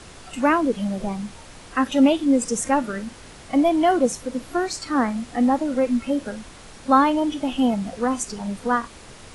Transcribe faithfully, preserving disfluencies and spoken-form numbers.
drowned him again, after making this discovery, and then noticed for the first time another written paper lying under the hand that rested on his lap.